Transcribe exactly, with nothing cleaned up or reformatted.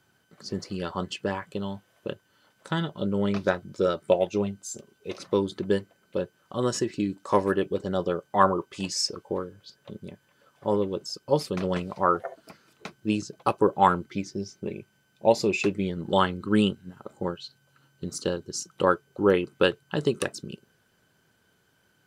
since he a hunchback and all. But kind of annoying that the ball joint's exposed a bit. But unless if you covered it with another armor piece, of course. And yeah. Although what's also annoying are these upper arm pieces. They also should be in lime green now, of course, instead of this dark gray. But I think that's me.